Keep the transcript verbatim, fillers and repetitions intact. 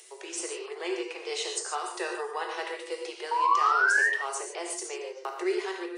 Obesity-related conditions cost over one hundred fifty billion dollars in costs, an estimated three hundred